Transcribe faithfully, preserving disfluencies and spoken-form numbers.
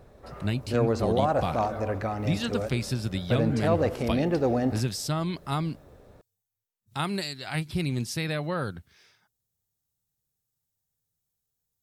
There was a lot of thought that had gone These into it. These are the faces of the young men until they came into the winter. As if some, I'm, I'm, I can't even say that word.